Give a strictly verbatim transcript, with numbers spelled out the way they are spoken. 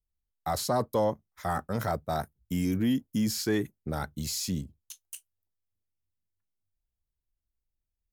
asatọ ha nhata iri ise na isii